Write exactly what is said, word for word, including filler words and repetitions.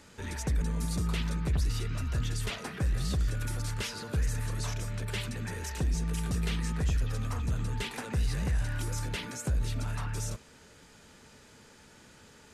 Du legst die Karte um zu kommt, dann gibt sich jemand dein Schiss für alle Bälle. Ich such dafür, was du bist, so basic. Vor diesem Sturm, der Griff in dem Bild. Kill diese Bitch, bitte kill diese Bitch. Schritt deine Runden an und die kann mich, ja, ja. Du hast kein eigenes Teil, ich mal. Bis auf